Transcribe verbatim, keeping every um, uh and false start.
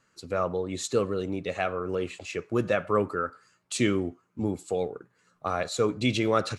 it's available, you still really need to have a relationship with that broker to move forward. Uh, so D J, you want to touch